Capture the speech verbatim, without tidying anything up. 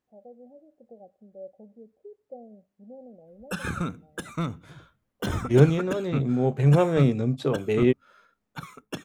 작업을 하셨을 것 같은데 거기에 투입된 인원은 얼마 정도 되나요? 연인원이 뭐 백만 명이 넘죠. 매일